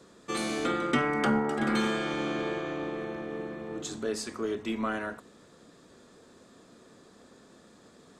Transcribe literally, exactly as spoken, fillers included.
which is basically a D minor.